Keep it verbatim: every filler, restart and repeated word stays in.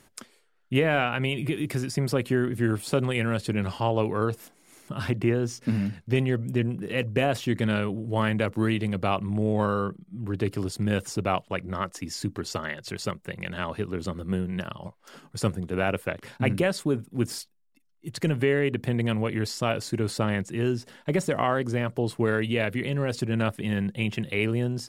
Yeah, I mean, because it seems like you're if you're suddenly interested in Hollow Earth ideas, mm-hmm. then you're then at best you're going to wind up reading about more ridiculous myths about like Nazi super science or something and how Hitler's on the moon now or something to that effect. Mm-hmm. I guess with with it's going to vary depending on what your pseudoscience is. I guess there are examples where, yeah, if you're interested enough in ancient aliens,